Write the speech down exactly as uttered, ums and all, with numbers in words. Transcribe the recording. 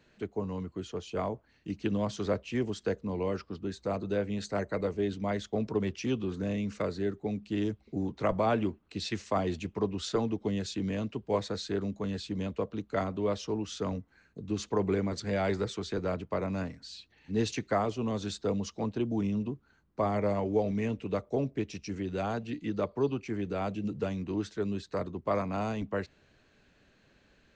econômico e social, e que nossos ativos tecnológicos do Estado devem estar cada vez mais comprometidos, né, em fazer com que o trabalho que se faz de produção do conhecimento possa ser um conhecimento aplicado à solução dos problemas reais da sociedade paranaense. Neste caso, nós estamos contribuindo para o aumento da competitividade e da produtividade da indústria no Estado do Paraná, em parceria